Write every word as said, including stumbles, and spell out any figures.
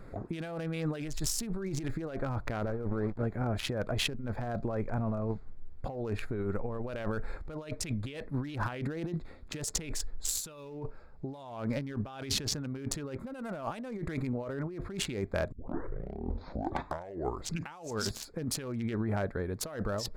You know what I mean? Like, it's just super easy to feel like, oh god, I overate. Like, oh shit, I shouldn't have had, like, I don't know, Polish food or whatever. But like, to get rehydrated just takes so long, and your body's just in the mood to like, no, no, no, no. I know you're drinking water, and we appreciate that. For hours, hours until you get rehydrated. Sorry, bro.